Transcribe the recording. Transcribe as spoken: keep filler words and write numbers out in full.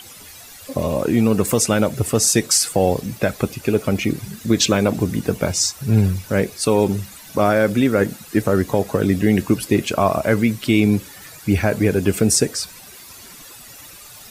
uh, you know, the first lineup, the first six for that particular country, which lineup would be the best, mm. right? So, but I believe, right, if I recall correctly, during the group stage, uh, every game we had, we had a different six.